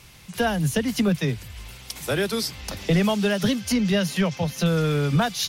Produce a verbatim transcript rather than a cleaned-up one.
Salut Timothée. Salut à tous. Et les membres de la Dream Team bien sûr pour ce match